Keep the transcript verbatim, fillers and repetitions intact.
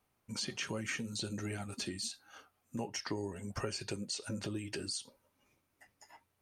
Situations and realities, not drawing presidents and leaders.